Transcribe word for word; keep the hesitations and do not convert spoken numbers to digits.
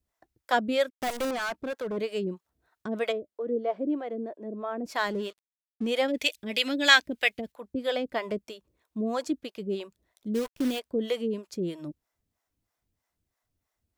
കബീർ തന്റെ യാത്ര തുടരുകയും അവിടെ ഒരു ലഹരിമരുന്ന് നിർമ്മാണശാലയിൽ നിരവധി അടിമകളാക്കപ്പെട്ട കുട്ടികളെ കണ്ടെത്തി മോചിപ്പിക്കുകയും ലൂക്കിനെ കൊല്ലുകയും ചെയ്യുന്നു.